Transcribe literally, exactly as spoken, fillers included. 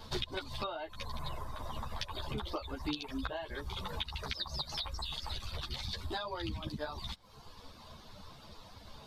But two foot would be even better. Now where you want to go?